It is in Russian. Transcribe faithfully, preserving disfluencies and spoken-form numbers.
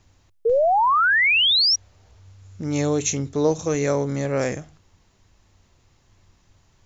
мне очень плохо я умираю